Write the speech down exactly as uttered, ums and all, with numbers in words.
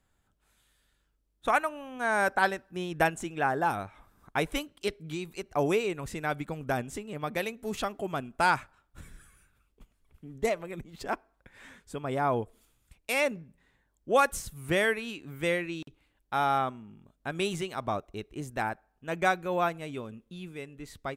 So, anong uh, talent ni Dancing Lala? I think it gave it away nung sinabi kong dancing eh. Magaling po siyang kumanta. Hindi, magaling siya sumayaw. And what's very, very um, amazing about it is that nagagawa niya yon even despite